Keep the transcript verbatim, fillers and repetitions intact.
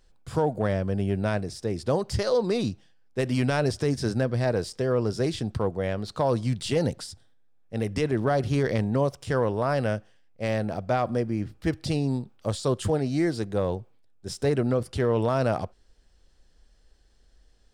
program in the United States. Don't tell me that the United States has never had a sterilization program. It's called eugenics. And they did it right here in North Carolina. And about maybe fifteen or so, twenty years ago, the state of North Carolina